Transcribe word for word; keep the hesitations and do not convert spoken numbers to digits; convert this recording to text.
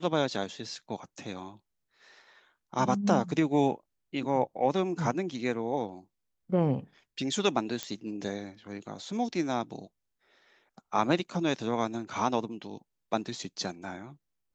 써봐야지 알 수 있을 것 같아요. 아, 맞다. 음, 그리고 이거 얼음 네. 가는 기계로 네. 빙수도 만들 수 있는데 저희가 스무디나 뭐 아메리카노에 들어가는 가한 얼음도 만들 수 있지 않나요?